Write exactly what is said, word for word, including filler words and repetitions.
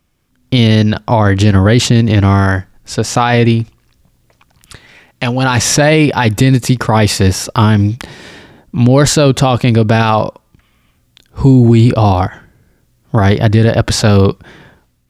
in our generation, in our society. And when I say identity crisis, I'm more so talking about who we are, right? I did an episode